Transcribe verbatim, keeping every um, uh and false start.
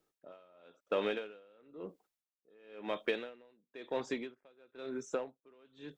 uh, estão melhorando. É uma pena eu não ter conseguido fazer a transição pro digital.